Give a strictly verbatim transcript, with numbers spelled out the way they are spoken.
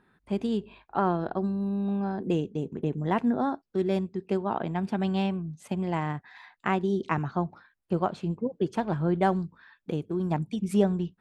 Thế thì ờ, ông ờ, để để để một lát nữa tôi lên tôi kêu gọi năm trăm anh em xem là ai đi, à mà không, kêu gọi trên group thì chắc là hơi đông, để tôi nhắn tin riêng đi.